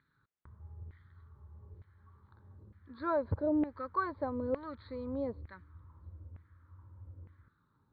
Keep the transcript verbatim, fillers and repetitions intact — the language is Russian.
джой в крыму какое самое лучшее место